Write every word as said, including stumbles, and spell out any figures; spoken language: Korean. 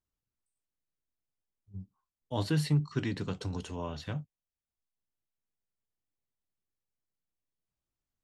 음, 어쌔신 크리드 같은 거 좋아하세요?